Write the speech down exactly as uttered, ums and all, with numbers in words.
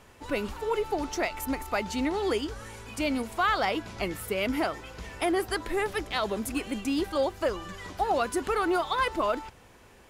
Being forty-four tracks mixed by General Lee, Daniel Farley and Sam Hill, and is the perfect album to get the D floor filled or to put on your iPod